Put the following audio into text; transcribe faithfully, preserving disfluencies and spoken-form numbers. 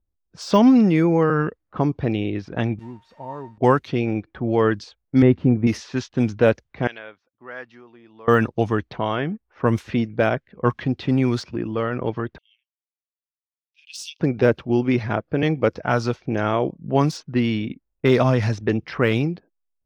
Some newer companies and groups are working towards making these systems that kind of gradually learn over time from feedback or continuously learn over time. It's something that will be happening, but as of now, once the A I has been trained